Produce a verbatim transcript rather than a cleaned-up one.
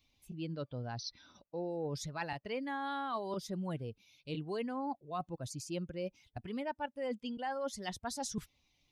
recibiendo todas. O se va la trena o se muere. El bueno, guapo casi siempre. La primera parte del tinglado se las pasa sufriendo